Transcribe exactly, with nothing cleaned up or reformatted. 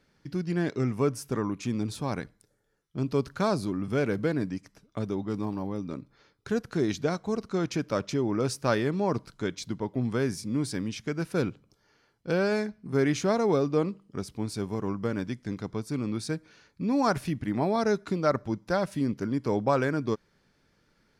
Atitudine îl văd strălucind în soare. În tot cazul, Vere Benedict, adăugă doamna Weldon, cred că ești de acord că cetaceul ăsta e mort, căci, după cum vezi, nu se mișcă de fel. E, verișoară Weldon, răspunse vărul Benedict încăpățânându-se, nu ar fi prima oară când ar putea fi întâlnită o balenă do-